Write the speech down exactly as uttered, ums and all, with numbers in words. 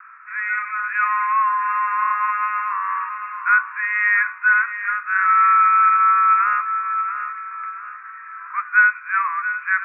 esirden şudam bu sen